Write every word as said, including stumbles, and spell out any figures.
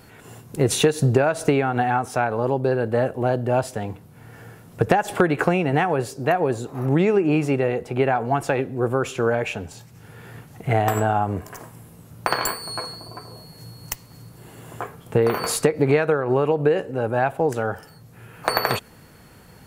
It's just dusty on the outside, a little bit of lead dusting. But that's pretty clean, and that was, that was really easy to, to get out once I reversed directions. And um, they stick together a little bit. The baffles are